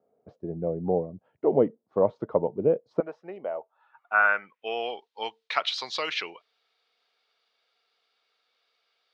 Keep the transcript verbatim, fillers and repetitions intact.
in knowing more on, don't wait for us to come up with it. Send us an email. Um, or or catch us on social.